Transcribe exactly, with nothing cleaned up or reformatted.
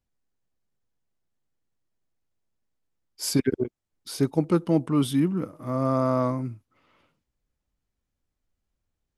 C'est, c'est complètement plausible. Euh,